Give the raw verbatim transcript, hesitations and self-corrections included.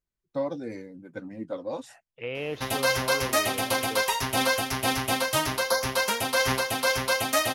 Thor de, de Terminator dos. Eso, muy bien.